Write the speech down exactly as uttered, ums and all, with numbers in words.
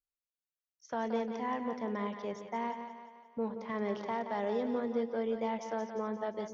سالم‌تر، متمرکزتر، محتمل‌تر برای ماندگاری در سازمان و به